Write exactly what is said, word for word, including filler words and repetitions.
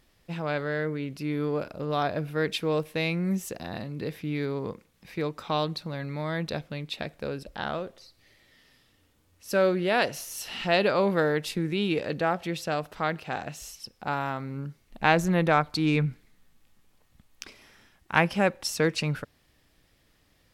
However, we do a lot of virtual things, and if you feel called to learn more, definitely check those out. So yes, head over to the Adopt Yourself podcast. Um, as an adoptee, I kept searching for